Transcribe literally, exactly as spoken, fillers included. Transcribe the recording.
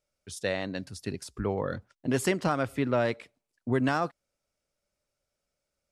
understand and to still explore. And at the same time, I feel like we're now